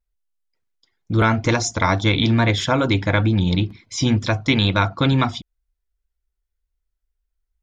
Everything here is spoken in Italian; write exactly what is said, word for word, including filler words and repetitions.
Durante la strage il maresciallo dei carabinieri si intratteneva con i mafiosi.